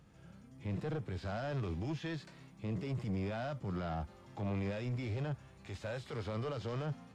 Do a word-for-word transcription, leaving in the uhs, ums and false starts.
Gente represada en los buses, gente intimidada por la comunidad indígena que está destrozando la zona